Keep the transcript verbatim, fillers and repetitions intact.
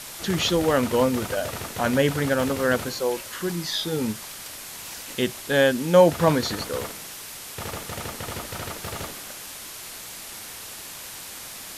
too sure where I'm going with that. I may bring out another episode pretty soon. It uh, no promises though.